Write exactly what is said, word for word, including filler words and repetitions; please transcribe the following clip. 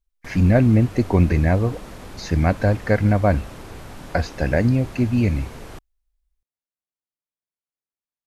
Finalmente condenado, se mata al carnaval. Hasta el año que viene.